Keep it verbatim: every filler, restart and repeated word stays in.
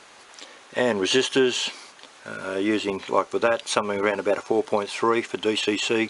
and resistors, uh, using like with that something around about a four point three for D C C